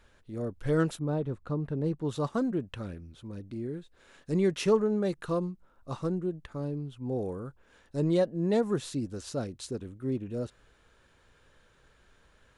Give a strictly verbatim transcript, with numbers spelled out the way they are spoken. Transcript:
Your parents might have come to Naples a hundred times, my dears, and your children may come a hundred times more, and yet never see the sights that have greeted us.